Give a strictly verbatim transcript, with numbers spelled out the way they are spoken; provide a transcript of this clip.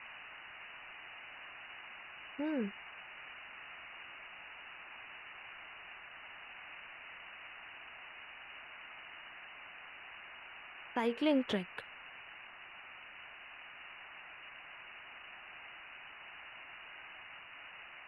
Hmm. Cycling track.